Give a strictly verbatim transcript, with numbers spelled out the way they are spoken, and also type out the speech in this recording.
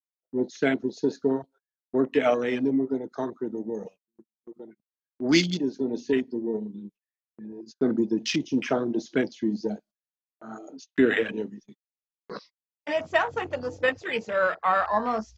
went to San Francisco, worked to L A, and then we're going to conquer the world. We're going to, weed is going to save the world, and, and it's going to be the Cheech and Chong dispensaries that uh, spearhead everything. And it sounds like the dispensaries are, are almost